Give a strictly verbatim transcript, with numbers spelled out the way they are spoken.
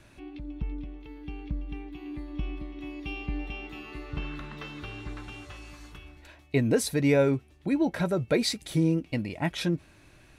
In this video, we will cover basic keying in the Action